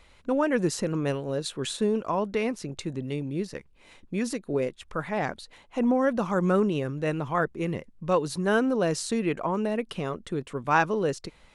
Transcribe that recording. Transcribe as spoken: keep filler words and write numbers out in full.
No wonder the sentimentalists were soon all dancing to the new music, music which, perhaps, had more of the harmonium than the harp in it, but was none the less suited on that account to its revivalistic